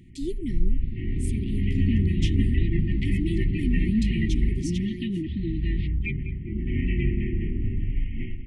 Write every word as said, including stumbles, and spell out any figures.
Do you know, said Amy confidentially, I've made up my mind to enjoy this job.